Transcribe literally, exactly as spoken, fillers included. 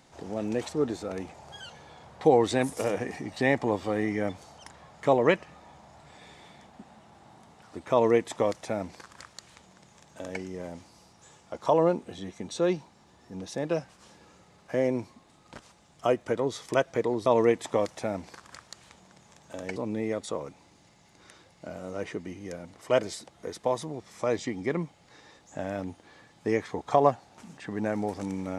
The one next to it is a poor example of a um, collarette. The collarette's got um, a, um, a collarant, as you can see, in the centre, and eight petals, flat petals. The collarette's got um, a on the outside. Uh, they should be uh, flat as, as possible, flat as you can get them. Um, the actual collar should be no more than uh,